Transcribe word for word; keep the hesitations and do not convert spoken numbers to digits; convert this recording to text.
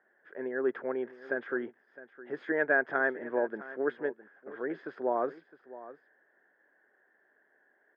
in the early twentieth century. History at that time involved enforcement of racist laws,